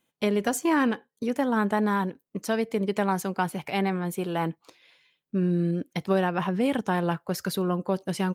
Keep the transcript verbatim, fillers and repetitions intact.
Eli tosiaan jutellaan tänään, nyt sovittiin, että jutellaan sun kanssa ehkä enemmän silleen, mm, että voidaan vähän vertailla, koska sulla on tosiaan